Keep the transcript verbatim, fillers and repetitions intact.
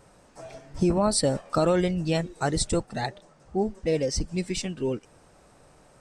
He was a Carolingian aristocrat who played a significant role.